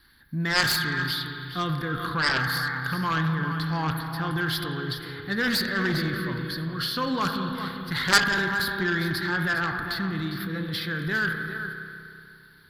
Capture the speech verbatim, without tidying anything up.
masters of their crafts come on here, talk, tell their stories, and they're just everyday folks. And we're so lucky to have that experience, have that opportunity for them to share their